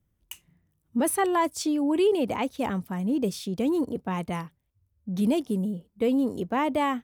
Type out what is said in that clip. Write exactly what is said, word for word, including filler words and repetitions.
Masallaci wuri ne da ake amfani da shi don yin ibada. Gine-gine don yin ibada